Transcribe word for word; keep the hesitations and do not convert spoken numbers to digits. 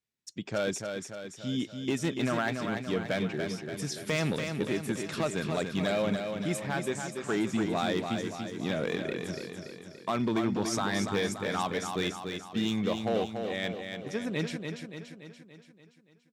Because, because he, he isn't interacting with the Avengers. It's his family. It's, it's his cousin, like, you know, and he's had this crazy life. He's, you know, it's, it's unbelievable scientist, and obviously being the Hulk. And it's just an interesting,